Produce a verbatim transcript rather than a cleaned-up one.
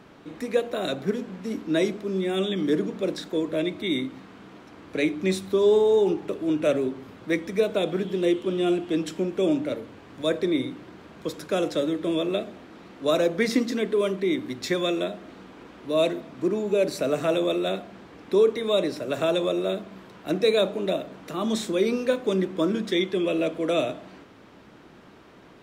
వ్యక్తిగత అభివృద్ధి నైపుణ్యాలని మెరుగుపరచుకోవడానికి ప్రయత్నిస్తూ ఉంటారు, వ్యక్తిగత అభివృద్ధి నైపుణ్యాలను పెంచుకుంటూ ఉంటారు. వాటిని పుస్తకాలు చదవటం వల్ల, వారు అభ్యసించినటువంటి విద్య వల్ల, వారు గురువు గారి సలహాల వల్ల, తోటి వారి సలహాల వల్ల, అంతేకాకుండా తాము స్వయంగా కొన్ని పనులు చేయటం వల్ల కూడా